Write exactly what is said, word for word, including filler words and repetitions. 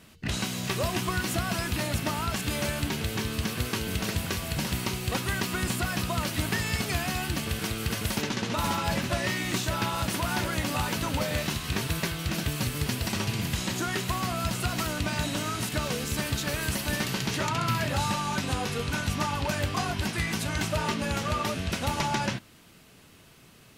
Loafers are against my skin. My grip is tight but giving in. My patience wearing like the wind. Trade for a stubborn man whose skull is inches thick. Tried hard not to lose my way, but the teachers found their own. I